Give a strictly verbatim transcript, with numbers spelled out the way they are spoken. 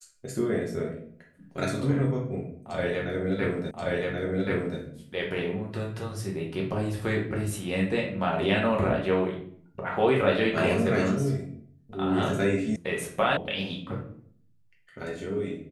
Estuve, estuve. Bueno, tú, Bueno, papu. a ver, le, Hágame la le- pregunta. a ver, le, Hágame la le, pregunta. le pregunto entonces, ¿de qué país fue presidente Mariano Rajoy? Rajoy, Rajoy, ¿cómo Mariano se pronuncia? Rajoy. Uy, esta Ajá. está difícil. ¿España o México? Rajoy.